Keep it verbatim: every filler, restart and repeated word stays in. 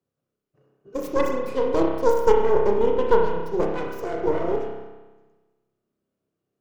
This was intended to signal a new beginning to an outside world.